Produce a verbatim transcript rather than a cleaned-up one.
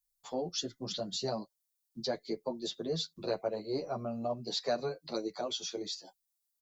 fou circumstancial, ja que poc després reaparegué amb el nom d'Esquerra Radical Socialista.